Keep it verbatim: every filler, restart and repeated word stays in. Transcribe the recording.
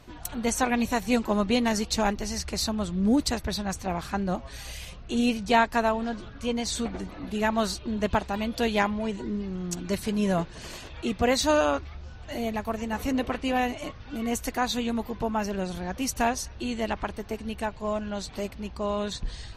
de esta organización, como bien has dicho antes, es que somos muchas personas trabajando y ya cada uno tiene su, digamos, departamento ya muy mm, definido. Y por eso eh, la coordinación deportiva, en este caso yo me ocupo más de los regatistas y de la parte técnica con los técnicos,